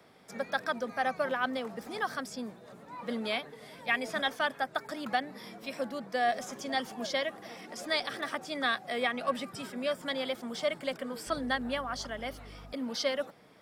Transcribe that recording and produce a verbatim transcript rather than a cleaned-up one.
بالتقدم بارابور العام ناوي ب اثنين وخمسين بالمئة، يعني السنة الفارطة تقريبا في حدود ستين ألف مشارك. السنة احنا حطينا يعني اوبجيكتيف مئة وثمانية آلاف مشارك، لكن وصلنا مئة وعشرة آلاف المشارك.